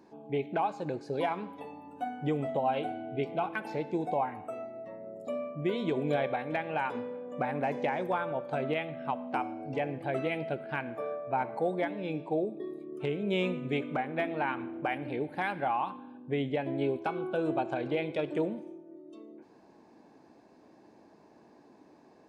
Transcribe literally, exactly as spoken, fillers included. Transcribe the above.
việc đó sẽ được sưởi ấm. Dùng tuệ, việc đó ắt sẽ chu toàn. Ví dụ nghề bạn đang làm, bạn đã trải qua một thời gian học tập, dành thời gian thực hành và cố gắng nghiên cứu. Hiển nhiên, việc bạn đang làm bạn hiểu khá rõ vì dành nhiều tâm tư và thời gian cho chúng.